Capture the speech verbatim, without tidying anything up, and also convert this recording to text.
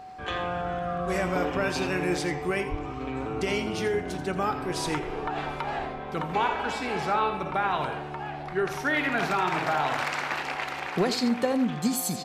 We have a president who's a great danger to democracy. Democracy is on the ballot. Your freedom is on the ballot. Washington, D C